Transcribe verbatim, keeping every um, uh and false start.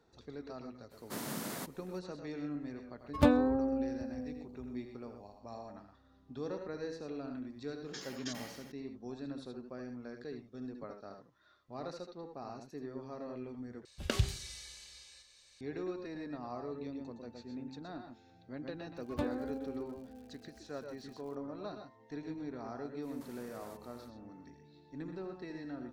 ఫలితాలు దక్కవు. కుటుంబ సభ్యులను మీరు పట్టించుకోవడం లేదనేది కుటుంబీకుల భావన. దూర ప్రదేశాల్లోని విద్యార్థులు తగిన వసతి, భోజన సదుపాయం లేక ఇబ్బంది పడతారు. వారసత్వపు ఆస్తి వ్యవహారాల్లో మీరు ఏడవ తేదీన ఆరోగ్యం కొంత క్షీణించినా వెంటనే తగు జాగ్రత్తలు, చికిత్స తీసుకోవడం వల్ల తిరిగి మీరు ఆరోగ్యవంతులయ్యే అవకాశం ఉంది. ఎనిమిదవ తేదీన